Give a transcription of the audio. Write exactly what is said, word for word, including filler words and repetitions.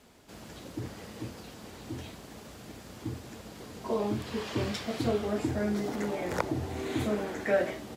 Go on, teaching. It's the worst room in the end. So good.